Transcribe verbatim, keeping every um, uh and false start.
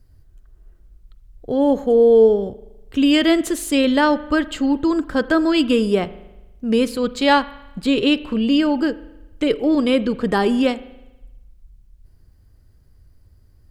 ओहो! क्लीयरैंस सेला उप्पर छूट हून खतम होई गेई ऐ। में सोचेआ जे एह् खु'ल्ली होग ते हून एह् दुखदाई ऐ।